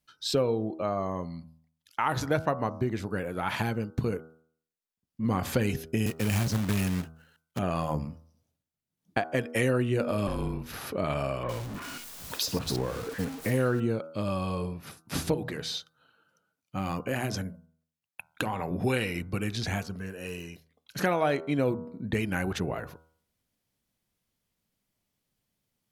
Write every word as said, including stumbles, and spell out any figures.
So um, actually, that's probably my biggest regret is I haven't put my faith in, and it hasn't been um, an area of, uh, what's the word? An area of focus. Uh, it hasn't gone away, but it just hasn't been a, it's kind of like, you know, date night with your wife.